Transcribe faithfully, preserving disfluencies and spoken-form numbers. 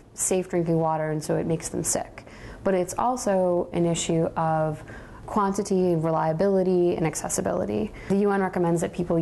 safe drinking water, and so it makes them sick. But it's also an issue of quantity, reliability, and accessibility. The U N recommends that people